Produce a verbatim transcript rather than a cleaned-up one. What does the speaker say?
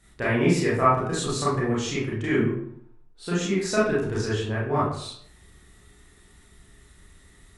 Dionysia thought that this was something which she could do, so she accepted the position at once.